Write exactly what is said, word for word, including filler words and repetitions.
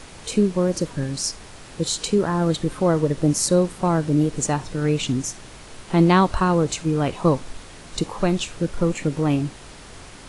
Two words of hers, which two hours before would have been so far beneath his aspirations, had now power to relight hope, to quench reproach or blame.